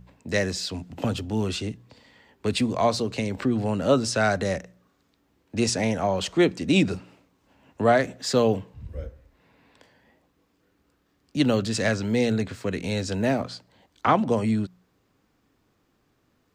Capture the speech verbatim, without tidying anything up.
that is some bunch of bullshit. But you also can't prove on the other side that this ain't all scripted either, right? So, right. you know, just as a man looking for the ins and outs, I'm going to use